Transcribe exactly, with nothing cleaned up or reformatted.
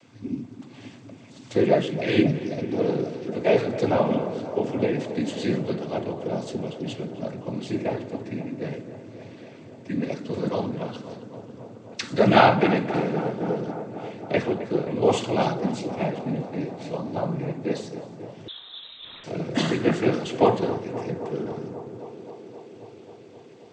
tweeduizend één heb eigenlijk ten nauwe overleefd. Niet zozeer omdat de hartoperatie was mislukt, maar er kwam een ziekenhuisbacterie bij. Die me echt tot de rand bracht. Daarna ben ik uh, eigenlijk uh, losgelaten in het ziekenhuis. Ben ik weer van nou weer het beste. Uh, ik ben veel gaan sporten. Ik heb uh,